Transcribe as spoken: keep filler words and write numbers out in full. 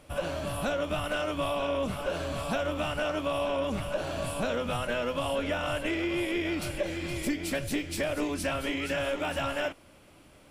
Erba nervo, erba nervo, erba nervo یعنی تیکه تیکه رو زمینه بدن